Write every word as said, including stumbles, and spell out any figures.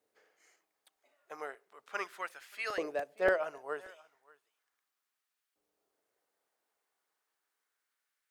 And we're, we're putting forth a feeling that they're unworthy.